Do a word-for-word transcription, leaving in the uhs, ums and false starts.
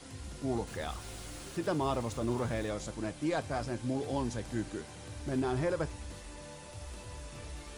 kulkea. Sitä mä arvostan urheilijoissa, kun ne tietää sen, että mulla on se kyky. Mennään helvet...